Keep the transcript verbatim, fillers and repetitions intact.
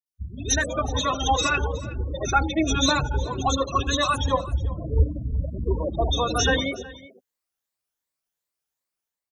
L'élection gouvernementale est un crime de masse contre notre génération, contre Madaï,